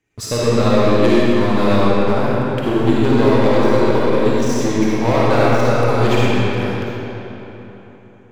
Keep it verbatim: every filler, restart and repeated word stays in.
صد و نود و یک تا نود و پنج تولید دارایی سی و چهار درصد کاهش پیدا کرد.